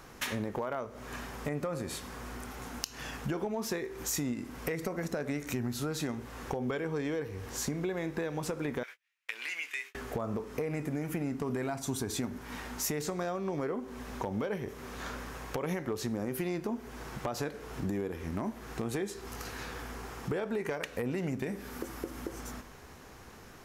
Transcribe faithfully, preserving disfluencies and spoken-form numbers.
n cuadrado. Entonces, yo como sé si esto que está aquí, que es mi sucesión, converge o diverge, simplemente vamos a aplicar el límite cuando n tiende a infinito de la sucesión. Si eso me da un número, converge. Por ejemplo, si me da infinito, va a ser diverge, ¿no? Entonces, voy a aplicar el límite